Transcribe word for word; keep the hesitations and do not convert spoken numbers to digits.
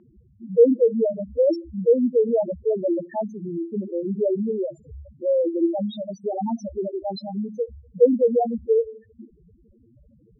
dentro día después, veinte días después del descanso que dijimos que veintía días, dedicamos a la ciudad de la marcha, quiero que vayan mucho, veinte días después,